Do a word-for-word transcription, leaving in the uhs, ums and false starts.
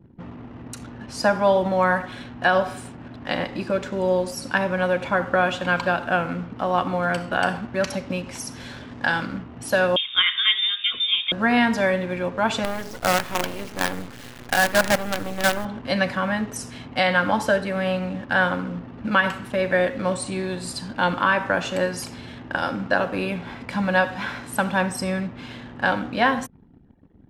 several more E L F uh, Eco Tools. I have another Tarte brush, and I've got um, a lot more of the Real Techniques. Um, so brands or individual brushes or how I use them, uh, go ahead and let me know in the comments. And I'm also doing um, my favorite, most used um, eye brushes. Um, that'll be coming up sometime soon. Um, yeah.